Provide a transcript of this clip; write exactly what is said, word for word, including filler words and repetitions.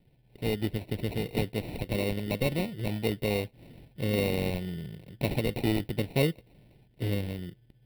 eh, dicen que ese es el que se acaba en Inglaterra, lo han vuelto eh, cazador Peter Falk. Eh,